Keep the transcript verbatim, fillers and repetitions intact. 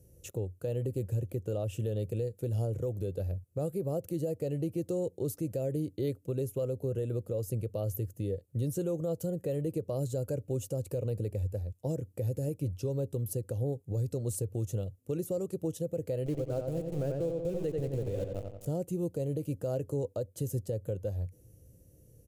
اس کو کینیڈی کے گھر کی تلاشی لینے کے لیے فی الحال روک دیتا ہے۔ باقی بات کی جائے کینیڈی کی تو اس کی گاڑی ایک پولیس والوں کو ریلوے کراسنگ کے پاس دکھتی ہے، جن سے لوگ ناتھن کینیڈی کے پاس جا کر پوچھ تاچھ کرنے کے لیے کہتا ہے اور کہتا ہے کہ جو میں تم سے کہوں وہی تم مجھ سے پوچھنا۔ پولیس والوں کے پوچھنے پر کینیڈی بتاتا ہے کہ میں تو فلم دیکھنے کے لیے گیا تھا۔ ساتھ ہی وہ کینیڈی کی کار کو اچھے سے چیک کرتا ہے۔